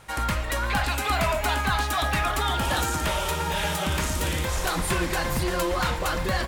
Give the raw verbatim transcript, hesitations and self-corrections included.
Танцуй, Годзилла, под это